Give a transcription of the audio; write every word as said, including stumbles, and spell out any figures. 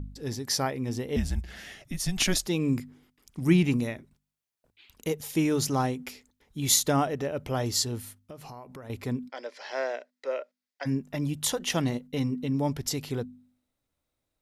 as exciting as it is. And it's interesting reading it. It feels like you started at a place of, of heartbreak and, and of hurt, but and, and you touch on it in, in one particular